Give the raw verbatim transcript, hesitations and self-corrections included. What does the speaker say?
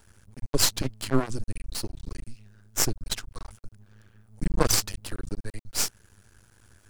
We must take care of the names, old lady, said Mister Boffin. We must take care of the names.